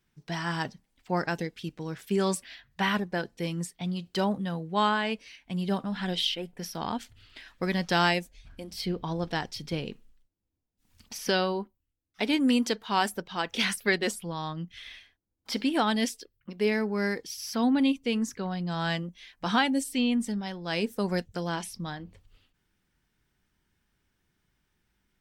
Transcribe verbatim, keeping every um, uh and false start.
bad for other people or feels bad about things and you don't know why and you don't know how to shake this off, we're going to dive into all of that today. So I didn't mean to pause the podcast for this long. To be honest, there were so many things going on behind the scenes in my life over the last month.